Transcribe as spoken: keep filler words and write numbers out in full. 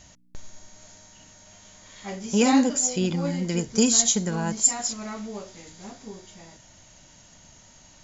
Яндекс.Фильмы две тысячи двадцать.